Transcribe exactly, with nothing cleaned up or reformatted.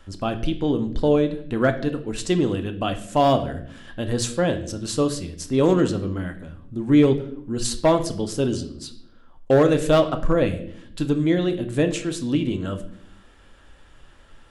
by people employed, directed, or stimulated by Father and his friends and associates, the owners of America, the real responsible citizens, or they fell a prey to the merely adventurous leading of